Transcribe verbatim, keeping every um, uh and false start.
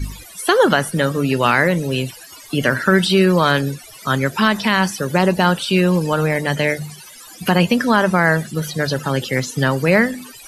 some of us know who you are, and we've either heard you on, on your podcast or read about you in one way or another. But I think a lot of our listeners are probably curious to know, where